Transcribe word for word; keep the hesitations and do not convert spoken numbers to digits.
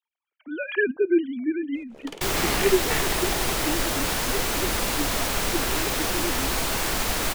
La scelta degli ingredienti può